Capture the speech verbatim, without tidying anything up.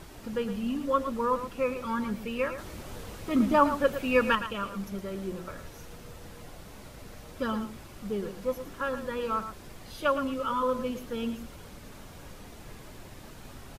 But do you want the world to carry on in fear? Then don't put fear back out into the universe. Don't do it. Just because they are showing you all of these things,